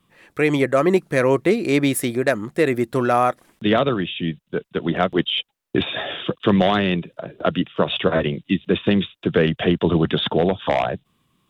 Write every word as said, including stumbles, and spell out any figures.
Premier Dominic Perrottet A B C-யிடம் தெரிவித்துள்ளார். The other issue that, that we have, which is from my end a bit frustrating, is there seems to be people who are disqualified